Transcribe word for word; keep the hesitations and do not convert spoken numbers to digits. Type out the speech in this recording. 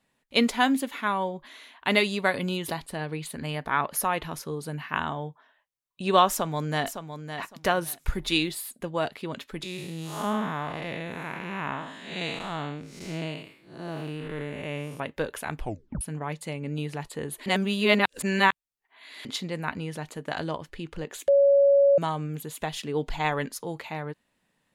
In terms of how, I know you wrote a newsletter recently about side hustles and how you are someone that someone that someone does that... produce the work you want to produce. Like books and podcasts and writing and newsletters. And then you mentioned in that newsletter that a lot of people expect mums, especially, or parents or carers,